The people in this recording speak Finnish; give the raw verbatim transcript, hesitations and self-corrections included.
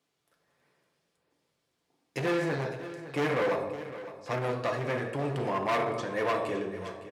Edellisellä kerralla saimme ottaa hivenen tuntumaan Markuksen evankeliumia.